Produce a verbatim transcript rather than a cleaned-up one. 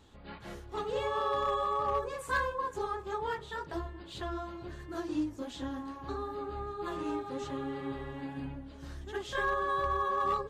朋友，你猜我昨天晚上登上哪一座山？哪一座山？船上